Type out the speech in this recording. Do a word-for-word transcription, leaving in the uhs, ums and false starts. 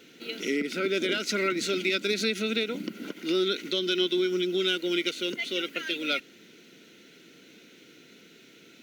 Eh, esa bilateral se realizó el día trece de febrero, donde, donde no tuvimos ninguna comunicación sobre el particular.